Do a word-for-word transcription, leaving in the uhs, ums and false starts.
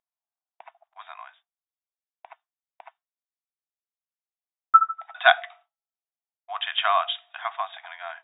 What's that noise? Attack. What's your charge? How fast is it going to go?